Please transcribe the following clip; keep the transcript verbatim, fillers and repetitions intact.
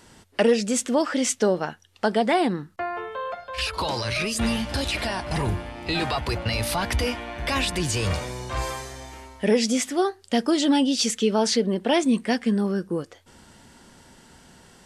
Рождество Христово. Погадаем? школа жизни точка ру. Любопытные факты каждый день. Рождество – такой же магический и волшебный праздник, как и Новый год.